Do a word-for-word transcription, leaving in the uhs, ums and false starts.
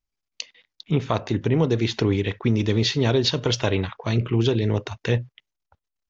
Infatti il primo deve istruire, quindi deve insegnare il saper stare in acqua, incluse le nuotate.